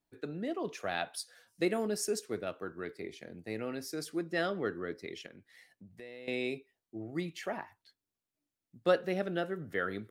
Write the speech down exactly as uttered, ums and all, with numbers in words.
With the middle traps, they don't assist with upward rotation. They don't assist with downward rotation. They retract. But they have another very important